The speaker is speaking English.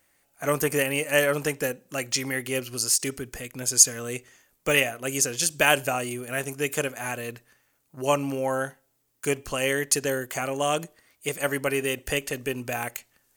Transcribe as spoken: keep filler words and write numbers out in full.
I don't think that any. I don't think that like Jahmyr Gibbs was a stupid pick necessarily. But yeah, like you said, it's just bad value, and I think they could have added one more good player to their catalog if everybody they had picked had been back